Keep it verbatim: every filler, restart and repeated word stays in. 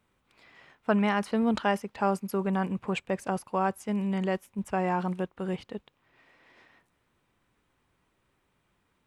Von mehr als fünfunddreißigtausend sogenannten Pushbacks aus Kroatien in den letzten zwei Jahren wird berichtet.